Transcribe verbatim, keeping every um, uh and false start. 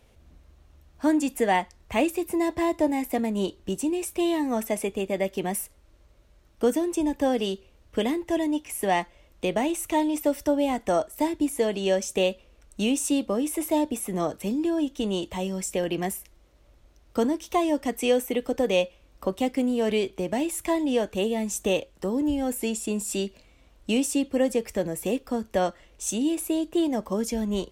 本日は大切なパートナー様にビジネス提案をさせていただきます。ご存知の通り、プラントロニクスはデバイス管理ソフトウェアとサービスを利用して ユーシー ボイスサービスの全領域に対応しております。この機会を活用することで、顧客によるデバイス管理を提案して導入を推進し、ユーシー プロジェクトの成功と シーエスエーティー の向上に